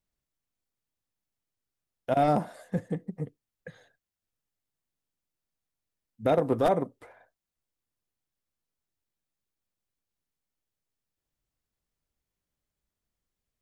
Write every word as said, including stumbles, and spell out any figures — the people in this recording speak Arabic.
اه. ضرب ضرب.